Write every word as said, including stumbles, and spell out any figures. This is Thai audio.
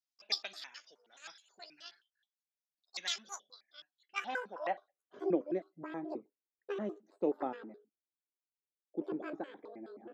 เป็นปัญหาผมนะคุณนะในน้ำผมห้องผมเนี่ยขนมเนี่ยบ้านสิให้โซฟาเนี่ยกูทำความสะอาดยังไงนะ